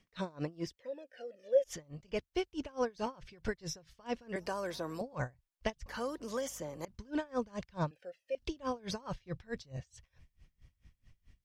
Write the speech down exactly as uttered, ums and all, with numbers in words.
dot com and use promo code LISTEN to get fifty dollars off your purchase of five hundred dollars or more. That's code LISTEN at Blue Nile dot com for fifty dollars off your purchase.